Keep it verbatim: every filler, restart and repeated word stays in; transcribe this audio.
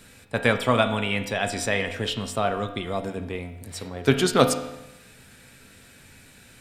that they'll throw that money into, as you say, in a traditional style of rugby rather than being in some way. They're just not.